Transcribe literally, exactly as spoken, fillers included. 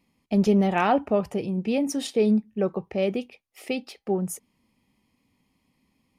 En general porta in bien sustegn logopedic fetg buns.